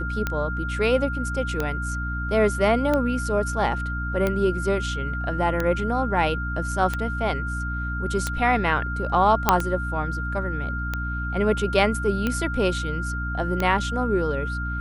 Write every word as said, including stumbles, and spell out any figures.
the people betray their constituents, there is then no resource left but in the exertion of that original right of self-defense, which is paramount to all positive forms of government, and which against the usurpations of the national rulers